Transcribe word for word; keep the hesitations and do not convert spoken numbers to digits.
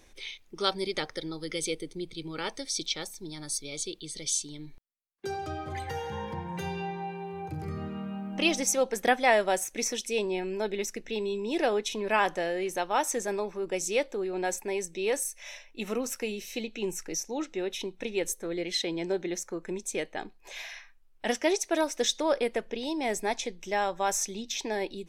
Главный редактор «Новой газеты» Дмитрий Муратов сейчас у меня на связи из России. Прежде всего, поздравляю вас с присуждением Нобелевской премии мира. Очень рада и за вас, и за «Новую газету». И у нас на эс би эс, и в русской, и в филиппинской службе очень приветствовали решение Нобелевского комитета. Расскажите, пожалуйста, что эта премия значит для вас лично и